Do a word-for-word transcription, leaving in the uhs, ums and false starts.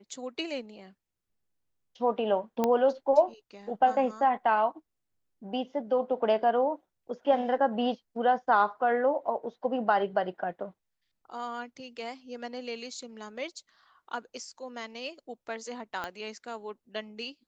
छोटी लेनी है। छोटी लो, धो लो उसको, ठीक है। ऊपर हाँ का हाँ। हिस्सा हटाओ, बीच से दो टुकड़े करो, उसके हम्म। अंदर का बीज पूरा साफ कर लो और उसको भी बारीक बारीक काटो। आ ठीक है, ये मैंने ले ली शिमला मिर्च। अब इसको मैंने ऊपर से हटा दिया, इसका वो डंडी।